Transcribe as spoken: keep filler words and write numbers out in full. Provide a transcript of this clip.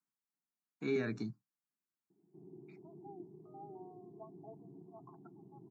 এই আর কি।